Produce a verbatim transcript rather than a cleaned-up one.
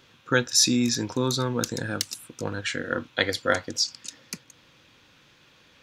parentheses and close them. I think I have one extra, or I guess brackets.